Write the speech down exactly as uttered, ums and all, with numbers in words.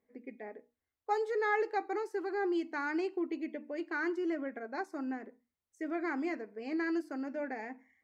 எடுத்துக்கிட்டாரு. கொஞ்ச நாளுக்கு அப்புறம் சிவகாமியை தானே கூட்டிக்கிட்டு போய் காஞ்சியில விடுறதா சொன்னாரு. சிவகாமி அதை வேணான்னு சொன்னதோட